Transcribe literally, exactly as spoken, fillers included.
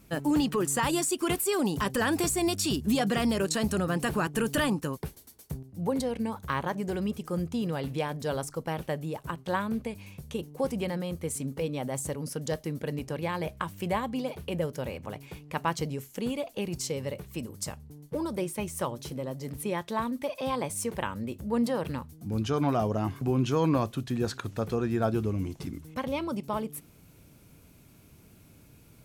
Unipolsai Assicurazioni, Atlante S N C, via Brennero centonovantaquattro, Trento. Buongiorno, a Radio Dolomiti continua il viaggio alla scoperta di Atlante, che quotidianamente si impegna ad essere un soggetto imprenditoriale affidabile ed autorevole, capace di offrire e ricevere fiducia. Uno dei sei soci dell'agenzia Atlante è Alessio Prandi. Buongiorno. Buongiorno Laura, buongiorno a tutti gli ascoltatori di Radio Dolomiti. Parliamo di polizze